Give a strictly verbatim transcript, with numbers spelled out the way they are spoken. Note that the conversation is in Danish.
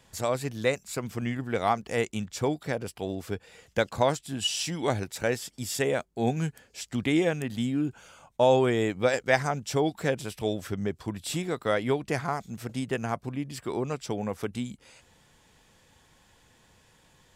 Så også et land, som for nylig blev ramt af en togkatastrofe, der kostede syvoghalvtreds især unge studerende livet. Og øh, hvad, hvad har en togkatastrofe med politik at gøre? Jo, det har den, fordi den har politiske undertoner, fordi